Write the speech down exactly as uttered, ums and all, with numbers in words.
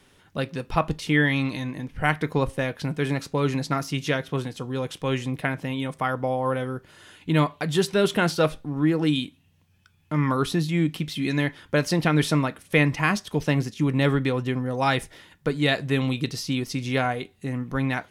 like the puppeteering and, and practical effects. And if there's an explosion, it's not C G I explosion, it's a real explosion kind of thing, you know, fireball or whatever. You know, just those kind of stuff really immerses you, keeps you in there. But at the same time, there's some like fantastical things that you would never be able to do in real life. But yet then we get to see with C G I and bring that